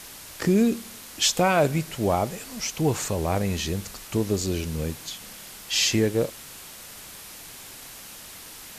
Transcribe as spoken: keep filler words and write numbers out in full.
que está habituada, eu não estou a falar em gente que todas as noites chega